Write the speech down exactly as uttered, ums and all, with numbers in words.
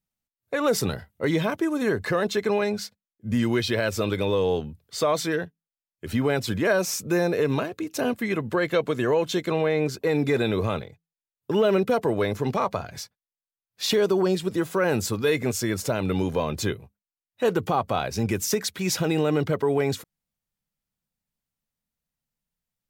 Hey, listener, are you happy with your current chicken wings? Do you wish you had something a little saucier? If you answered yes, then it might be time for you to break up with your old chicken wings and get a new honey. Lemon pepper wing from Popeyes. Share the wings with your friends so they can see it's time to move on, too. Head to Popeyes and get six-piece honey lemon pepper wings.